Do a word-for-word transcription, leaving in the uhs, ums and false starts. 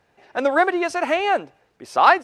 And the remedy is at hand. Besides